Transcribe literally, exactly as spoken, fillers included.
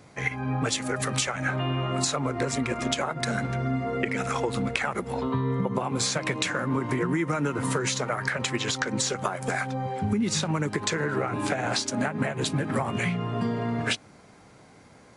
Much of it from China. When someone doesn't get the job done, you gotta hold them accountable. Obama's second term would be a rerun of the first, and our country just couldn't survive that. We need someone who could turn it around fast, and that man is Mitt Romney.